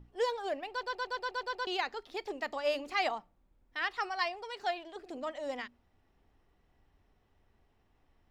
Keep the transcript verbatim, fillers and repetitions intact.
เรื่องอื่นแม่งก็ตัวตัวตัวตัวตัวตัวอ่ะก็คิดถึงแต่ตัวเองไม่ใช่เหรอฮะทำอะไรมันก็ไม่เคยนึกถึงคนอื่นอ่ะ